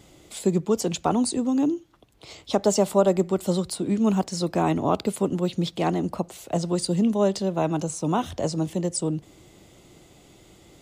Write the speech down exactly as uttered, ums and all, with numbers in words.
für Geburtsentspannungsübungen. Ich habe das ja vor der Geburt versucht zu üben und hatte sogar einen Ort gefunden, wo ich mich gerne im Kopf, also wo ich so hin wollte, weil man das so macht. Also man findet so ein